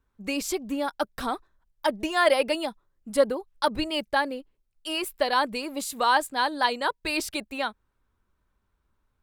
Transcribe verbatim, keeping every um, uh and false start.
ਦਰਸ਼ਕ ਦੀਆਂ ਅੱਖਾਂ ਅੱਡੀਆਂ ਰਹਿ ਗਈਆਂ ਜਦੋਂ ਅਭਿਨੇਤਾ ਨੇ ਇਸ ਤਰ੍ਹਾਂ ਦੇ ਵਿਸ਼ਵਾਸ ਨਾਲ ਲਾਈਨਾਂ ਪੇਸ਼ ਕੀਤੀਆਂ।